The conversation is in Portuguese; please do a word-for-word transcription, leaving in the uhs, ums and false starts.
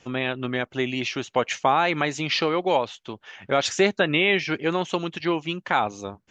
no minha, no minha playlist o Spotify, mas em show eu gosto. Eu acho que sertanejo eu não sou muito de ouvir em casa.